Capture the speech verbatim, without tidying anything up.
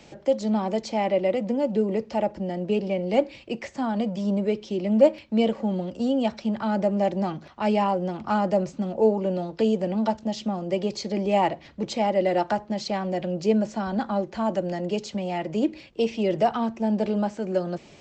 Cınada çärelere diňe döwlet tarapyndan bellenlen iki sany dini wekiliň we merhumyň iň ýakyn adamlarynyň, aýalynyň, adamsynyň, oglunyň, gyýdynyň gatnaşmagynda geçirilýär. Bu çärelere gatnaşýanlaryň jemi sany alty adamdan geçmeýär diýip efirde atlandyrylmasydlygyny